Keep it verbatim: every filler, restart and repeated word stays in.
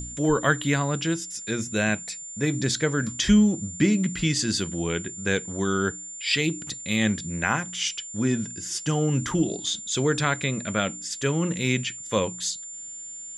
for archaeologists is that they've discovered two big pieces of wood that were shaped and notched with stone tools. So we're talking about Stone Age folks